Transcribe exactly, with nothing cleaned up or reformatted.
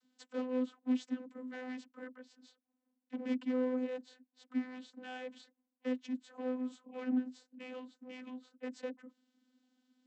Skulls which them for various purposes. To make arrowheads, spears, knives, hatchets, hoes, ornaments, nails, needles, et cetera.